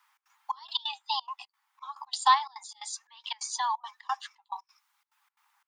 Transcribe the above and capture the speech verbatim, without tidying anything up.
Why do you think awkward silences make him so uncomfortable?